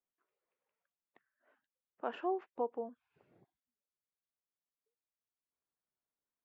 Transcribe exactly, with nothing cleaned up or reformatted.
Пошел в попу.